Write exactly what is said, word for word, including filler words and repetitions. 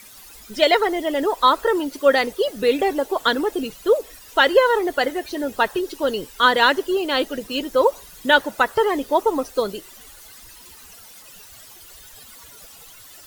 జలవనరులను ఆక్రమించుకోవడానికి బిల్డర్లకు అనుమతులిస్తూ పర్యావరణ పరిరక్షణను పట్టించుకొని ఆ రాజకీయ నాయకుడి తీరుతో నాకు పట్టరాని కోపం వస్తోంది.